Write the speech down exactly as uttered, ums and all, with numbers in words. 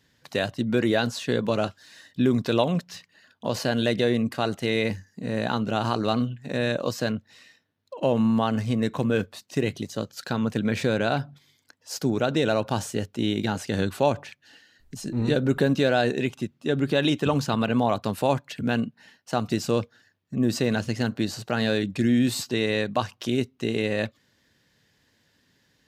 det att i början så kör jag bara lugnt och långt och sen lägger jag in kvalitet eh, andra halvan eh, och sen om man hinner komma upp tillräckligt så att kan man till och med köra stora delar av passet i ganska hög fart. Mm. Jag brukar inte göra riktigt, jag brukar göra lite långsammare maratonfart, men samtidigt så nu senast exempelvis så sprang jag i grus, det är backigt, det är